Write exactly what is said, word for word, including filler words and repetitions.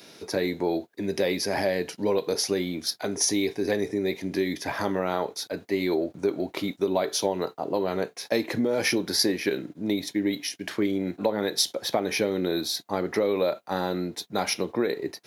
the table in the days ahead, roll up their sleeves and see if there's anything they can do to hammer out a deal that will keep the lights on at Long Annet. A commercial decision needs to be reached between Long Annet's Spanish owners, Iberdrola, and National Grid